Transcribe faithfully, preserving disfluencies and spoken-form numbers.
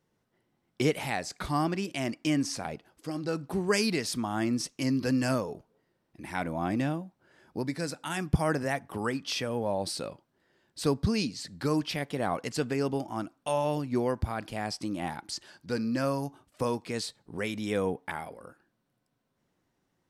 It has comedy and insight from the greatest minds in the know. And how do I know? Well, because I'm part of that great show also. So please go check it out. It's available on all your podcasting apps. The No Focus Radio Hour.